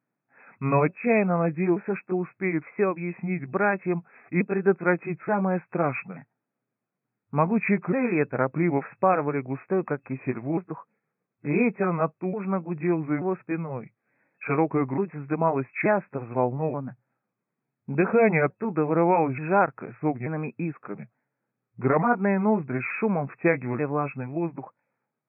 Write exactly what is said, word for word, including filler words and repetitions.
но отчаянно надеялся, что успеет все объяснить братьям и предотвратить самое страшное. Могучие крылья торопливо вспарывали густой, как кисель, воздух, ветер натужно гудел за его спиной, широкая грудь вздымалась часто, взволнованно. Дыхание оттуда вырывалось жарко, с огненными искрами. Громадные ноздри с шумом втягивали влажный воздух,